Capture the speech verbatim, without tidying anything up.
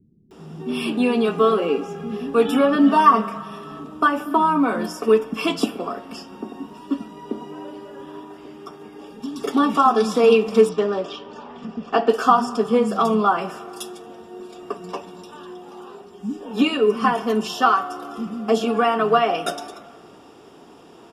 You and your bullies were driven back by farmers with pitchforks. My father saved his village at the cost of his own life. You had him shot as you ran away.